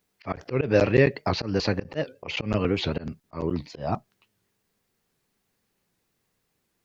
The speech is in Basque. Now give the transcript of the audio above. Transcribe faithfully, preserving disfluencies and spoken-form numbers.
Faktore berriek azal dezakete ozono geruzaren ahultzea?